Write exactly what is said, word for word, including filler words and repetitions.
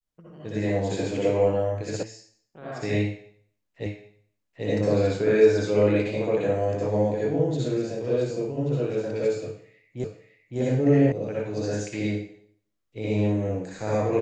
pues digamos eso es lo bueno, pues Ah, ok. sí. Entonces, pues es probable que en cualquier momento como que, boom, se presentó esto, boom, se presentó esto. Y el problema, otra cosa es que em, cada